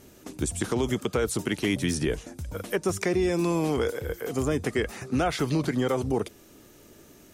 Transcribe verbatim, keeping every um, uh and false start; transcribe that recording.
То есть психологию пытаются приклеить везде. Это скорее, ну, это, знаете, такая наши внутренние разборки.